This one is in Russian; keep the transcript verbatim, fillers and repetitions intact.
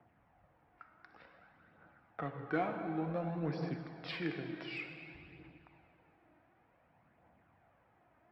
Когда луномосик челлендж?